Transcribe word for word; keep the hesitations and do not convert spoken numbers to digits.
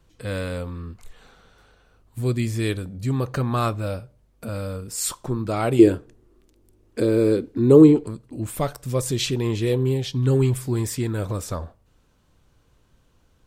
um, vou dizer, de uma camada uh, secundária, uh, não, o facto de vocês serem gêmeas não influencia na relação.